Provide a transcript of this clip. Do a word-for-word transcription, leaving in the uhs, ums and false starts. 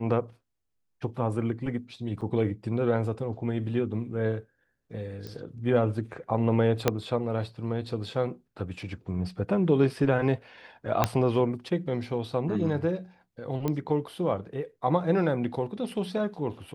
da çok da hazırlıklı gitmiştim ilkokula gittiğimde. Ben zaten okumayı biliyordum ve e, birazcık anlamaya çalışan, araştırmaya çalışan tabii çocuktum nispeten. Dolayısıyla hani e, aslında zorluk çekmemiş olsam da yine Hmm. de e, onun bir korkusu vardı. E, ama en önemli korku da sosyal korkusu.